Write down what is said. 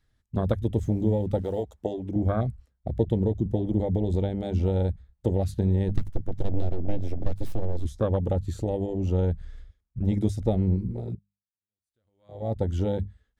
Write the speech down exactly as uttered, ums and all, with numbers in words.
No a takto to fungovalo tak rok, pol, druhá a potom roku, pol, druhá bolo zrejme, že to vlastne nie je takto potrebné robiť, že Bratislava zostáva Bratislavou, že nikto sa tam takže